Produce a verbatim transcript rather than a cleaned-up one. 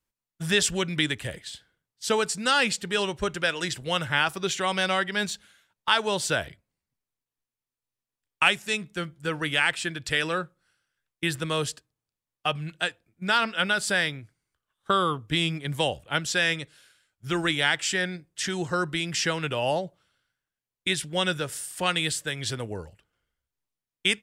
this wouldn't be the case. So it's nice to be able to put to bed at least one half of the straw man arguments. I will say, I think the the reaction to Taylor is the most, um, uh, not, I'm not saying her being involved. I'm saying the reaction to her being shown at all is one of the funniest things in the world. It